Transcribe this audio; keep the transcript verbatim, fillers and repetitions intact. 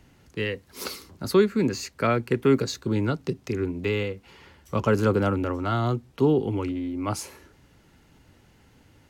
で、そういう風な仕掛けというか仕組みになっていってるんで分かりづらくなるんだろうなと思います。